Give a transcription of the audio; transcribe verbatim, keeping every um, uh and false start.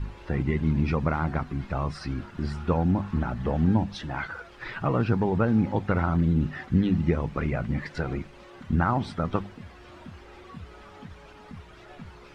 V tej dediny žobrák a pýtal si z dom na dom nocľah, ale že bol veľmi otrhaný, nikde ho prijať nechceli. Na ostatok